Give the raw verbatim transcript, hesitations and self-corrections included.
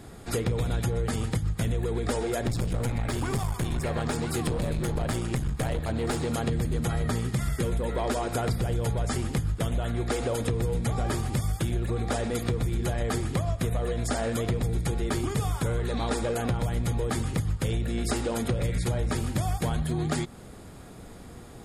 Take you on a journey. Anywhere we go, we are the special remedy. Peace, love, and unity to everybody. Right on the rhythm, and the rhythm mind me. Float over waters, fly over sea. London, U K, down to Rome, Italy. Feel good vibe, make you feel irie. Different style, make you move to the beat. Girl, them a wiggle and a wine the body. A, B, C, down to X, Y, Z. One, two, three.